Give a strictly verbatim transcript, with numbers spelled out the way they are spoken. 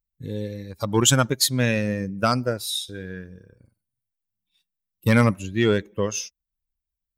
Ε, θα μπορούσε να παίξει με Ντάντας ε, και έναν από τους δύο εκτός.